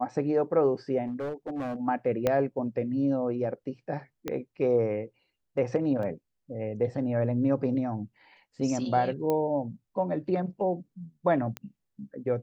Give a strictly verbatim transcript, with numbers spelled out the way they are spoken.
ha seguido produciendo como material, contenido y artistas eh, que de ese nivel, eh, de ese nivel, en mi opinión. Sin sí. embargo, con el tiempo, bueno, yo